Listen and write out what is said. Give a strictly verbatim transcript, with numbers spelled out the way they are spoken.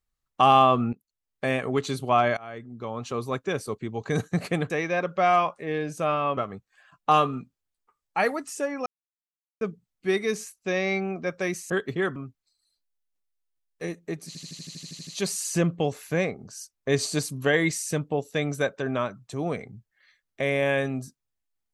Um, and which is why I go on shows like this, so people can can say that about is um about me. Um, I would say like the biggest thing that they say here, it, it's just simple things. It's just very simple things that they're not doing, and